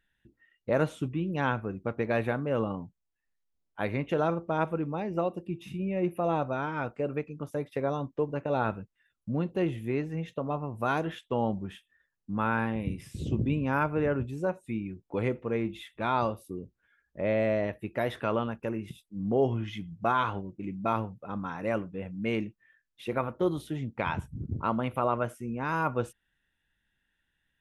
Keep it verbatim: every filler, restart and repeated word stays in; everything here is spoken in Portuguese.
Era subir em árvore para pegar jamelão. A gente olhava para a árvore mais alta que tinha e falava: Ah, eu quero ver quem consegue chegar lá no topo daquela árvore. Muitas vezes a gente tomava vários tombos, mas subir em árvore era o desafio. Correr por aí descalço, é, ficar escalando aqueles morros de barro, aquele barro amarelo, vermelho. Chegava todo sujo em casa. A mãe falava assim: Ah, você